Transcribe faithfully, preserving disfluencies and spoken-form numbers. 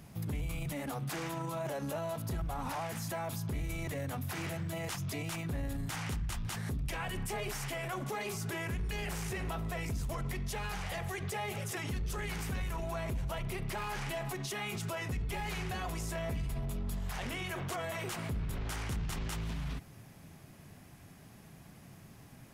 leaning, I'll do what I love till my heart stops beating. I'm feeding this demon. Got a taste, can't erase bitterness in my face. Work a job every day till your dreams fade away. Like a card, never change, play the game that we say. I need a break.